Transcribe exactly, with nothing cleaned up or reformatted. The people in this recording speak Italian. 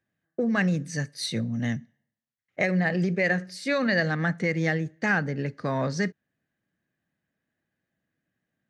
umanizzazione. È una liberazione dalla materialità delle cose